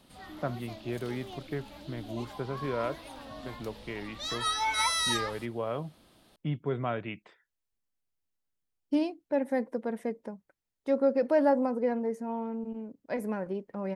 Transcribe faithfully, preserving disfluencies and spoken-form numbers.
También quiero ir porque me gusta esa ciudad, pues lo que he visto y he averiguado. Y pues Madrid. Sí, perfecto, perfecto. Yo creo que pues las más grandes son, es Madrid, obviamente.